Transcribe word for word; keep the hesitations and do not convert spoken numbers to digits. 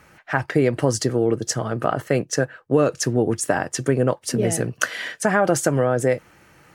happy and positive all of the time, but I think to work towards that, to bring an optimism. Yeah. So how would I summarise it?